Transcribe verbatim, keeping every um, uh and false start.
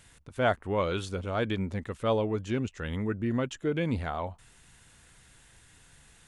The fact was that I didn't think a fellow with Jim's training would be much good anyhow.